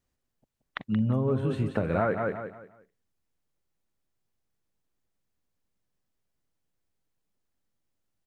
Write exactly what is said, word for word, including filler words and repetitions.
No, eso sí está grave.